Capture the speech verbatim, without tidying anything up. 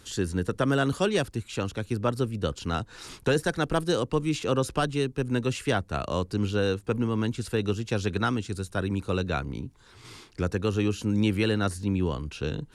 Ta, ta melancholia w tych książkach jest bardzo widoczna. To jest tak naprawdę opowieść o rozpadzie pewnego świata, o tym, że w pewnym momencie swojego życia żegnamy się ze starymi kolegami, dlatego że już niewiele nas z nimi łączy.